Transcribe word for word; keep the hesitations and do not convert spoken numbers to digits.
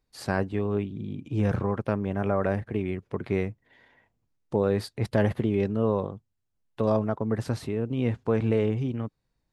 ensayo y, y error también a la hora de escribir, porque puedes estar escribiendo toda una conversación y después lees y no